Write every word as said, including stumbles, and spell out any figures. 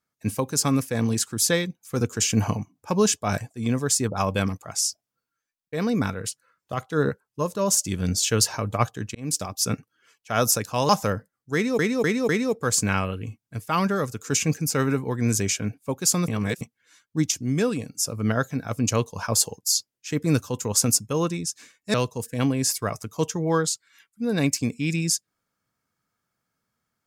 and Focus on the Family's Crusade for the Christian Home, published by the University of Alabama Press. Family Matters, Doctor Lovedahl Stevens shows how Doctor James Dobson, child psychologist, author, radio, radio, radio, radio personality, and founder of the Christian conservative organization Focus on the Family, reached millions of American evangelical households, shaping the cultural sensibilities of evangelical families throughout the culture wars from the nineteen eighties